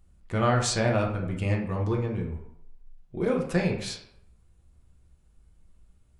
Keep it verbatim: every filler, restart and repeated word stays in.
Gunnar sat up and began grumbling anew. "Well, thanks."